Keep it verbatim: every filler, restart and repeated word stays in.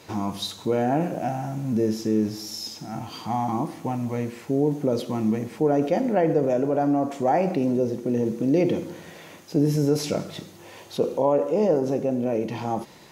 half square, and this is uh, half one by four plus one by four. I can write the value, but I'm not writing because it will help me later. So this is the structure. So or else I can write half